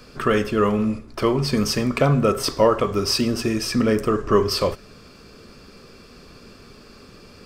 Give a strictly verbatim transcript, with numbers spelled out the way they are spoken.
Create your own tones in SimCam, that's part of the C N C Simulator Pro software.